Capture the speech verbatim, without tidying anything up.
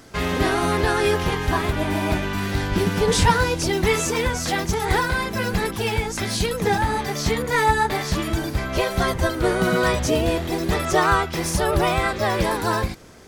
No, no, you can't fight it. You can try to resist, try to hide from the kiss, but you know that you know that you can't fight the moonlight deep in the dark. You surrender your heart.